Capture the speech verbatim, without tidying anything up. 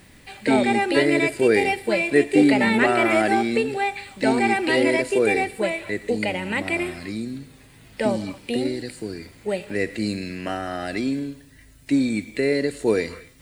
Títere fue, de ti marín, títere fue, de ti marín, títere fue, de ti marín, títere fue.